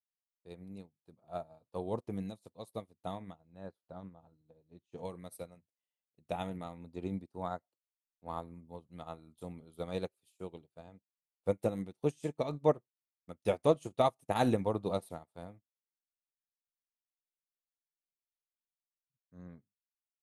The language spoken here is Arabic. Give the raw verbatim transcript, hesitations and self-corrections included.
فاهمني، وبتبقى طورت من نفسك اصلا في التعامل مع الناس، والتعامل مع الاتش ار مثلا، التعامل مع المديرين بتوعك، ومع الموز- مع الزم- زمايلك في الشغل، فاهم. فانت لما بتخش شركة اكبر ما بتعطلش، وبتعرف تتعلم برضو اسرع، فاهم. مم.